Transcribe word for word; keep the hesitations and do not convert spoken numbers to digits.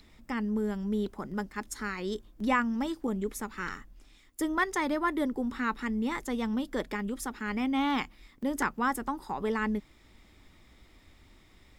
การเมืองมีผลบังคับใช้ยังไม่ควรยุบสภาจึงมั่นใจได้ว่าเดือนกุมภาพันธ์เนี้ยจะยังไม่เกิดการยุบสภาแน่ๆเนื่องจากว่าจะต้องขอเวลาหนึ่ง